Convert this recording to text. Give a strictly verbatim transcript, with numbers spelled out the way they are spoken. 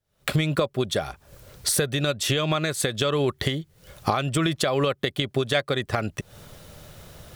ଲକ୍ଷ୍ମୀଙ୍କ ପୂଜା, ସେଦିନ ଝିଅମାନେ ଶେଯରୁ ଉଠି, ଆଞ୍ଜୁଳି ଚାଉଳ ଟେକି ପୂଜା କରିଥାନ୍ତି ।